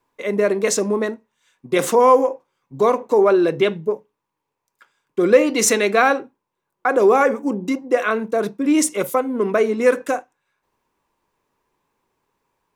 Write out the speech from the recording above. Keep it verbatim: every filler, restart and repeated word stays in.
e nder ngesa mumen defoowo gorko walla debbo. To leydi Sénégal aɗa waawi uddidde entreprise e fannu mbaylirka